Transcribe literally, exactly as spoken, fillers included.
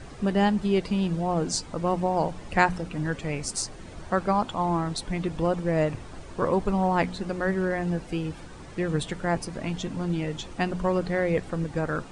Madame Guillotine was, above all, Catholic in her tastes. Her gaunt arms, painted blood red, were open alike to the murderer and the thief, the aristocrats of ancient lineage, and the proletariat from the gutter.